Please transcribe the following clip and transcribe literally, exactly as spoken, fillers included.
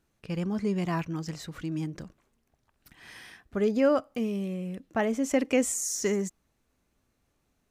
Queremos liberarnos del sufrimiento. Por ello, eh, parece ser que es, es